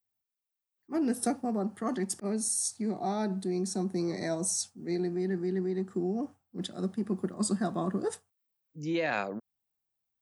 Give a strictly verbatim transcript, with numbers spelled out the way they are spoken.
Well, let's talk more about projects because you are doing something else really, really, really, really cool, which other people could also help out with. Yeah.